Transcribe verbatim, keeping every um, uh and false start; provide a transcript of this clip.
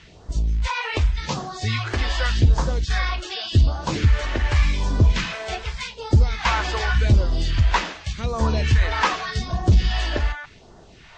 So you can get searching and searching. Try to find someone better. How long will that take?